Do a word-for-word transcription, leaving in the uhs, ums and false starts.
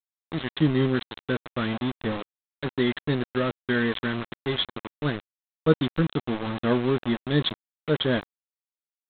These are too numerous to specify in detail, as they extend across various ramifications of a plant, but the principal ones are worthy of mention, such as